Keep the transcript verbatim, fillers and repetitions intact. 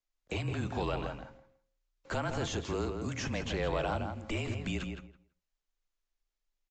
En büyük olanı, kanat açıklığı üç metreye varan dev bir